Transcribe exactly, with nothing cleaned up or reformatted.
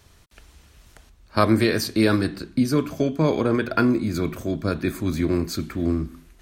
Haben wir es eher mit isotroper oder mit anisotroper Diffusion zu tun?